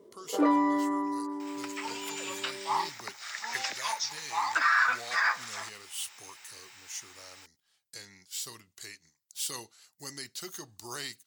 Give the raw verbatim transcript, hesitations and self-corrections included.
person in this room that was like me, but, but that day, Walt, you know, he had a sport coat and a shirt on, and, and so did Peyton. So when they took a break,